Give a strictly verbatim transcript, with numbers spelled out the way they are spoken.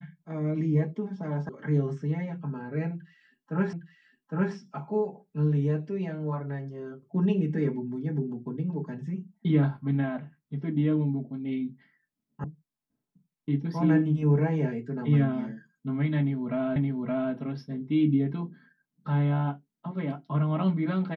Eee, lihat tuh salah satu reels-nya yang kemarin, terus terus aku ngelihat tuh yang warnanya kuning itu ya, bumbunya bumbu kuning bukan sih? Iya benar, itu dia bumbu kuning. Itu Oh, sih. Naniura ya itu Iya, namanya? namanya Naniura Naniura, terus nanti dia tuh kayak, apa ya, orang-orang bilang kayak